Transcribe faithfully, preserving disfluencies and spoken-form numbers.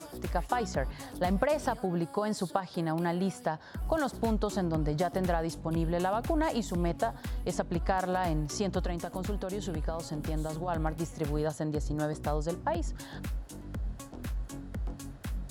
Pfizer. La empresa publicó en su página una lista con los puntos en donde ya tendrá disponible la vacuna y su meta es aplicarla en ciento treinta consultorios ubicados en tiendas Walmart distribuidas en diecinueve estados del país.